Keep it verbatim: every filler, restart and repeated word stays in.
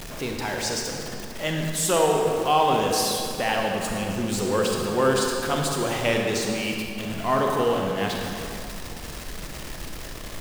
the entire system. And so all of this battle between who's the worst of the worst comes to a head this week in an article in the National